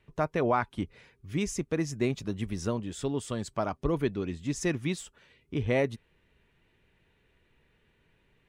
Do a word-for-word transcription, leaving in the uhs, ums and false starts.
Tateuac, vice-presidente da Divisão de Soluções para Provedores de Serviço e head